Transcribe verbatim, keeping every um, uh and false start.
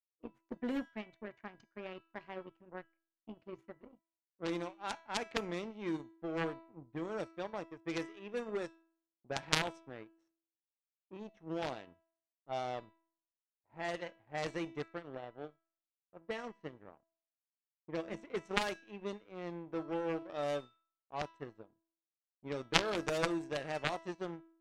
it's the blueprint we're trying to create for how we can work inclusively. Well, you know, I, I commend you for doing a film like this, because even with the housemates, each one um, had has a different level of Down syndrome. You know, it's it's like even in the world of autism. You know, there are those that have autism